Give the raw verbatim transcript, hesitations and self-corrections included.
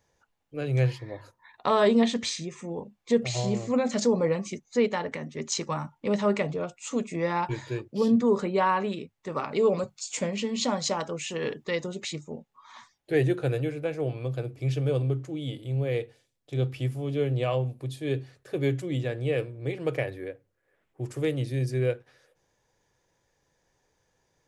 那应该是什么？呃，应该是皮肤，就皮肤哦，呢才是我们人体最大的感觉器官，因为它会感觉到触觉啊、对对是，温度和压力，对吧？因为我们全身上下都是，对，都是皮肤。对，就可能就是，但是我们可能平时没有那么注意，因为这个皮肤就是你要不去特别注意一下，你也没什么感觉，除非你去这个。